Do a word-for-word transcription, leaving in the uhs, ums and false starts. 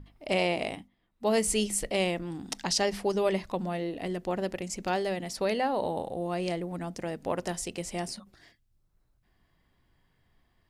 Eh, ¿Vos decís, eh, allá el fútbol es como el, el deporte principal de Venezuela o, o hay algún otro deporte así que sea su...